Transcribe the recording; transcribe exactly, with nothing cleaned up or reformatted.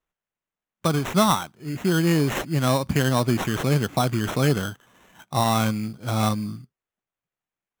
but it's not. Here it is, you know, appearing all these years later, five years later, on um,